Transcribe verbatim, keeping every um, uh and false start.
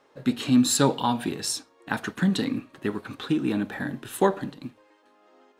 became so obvious after printing that they were completely unapparent before printing.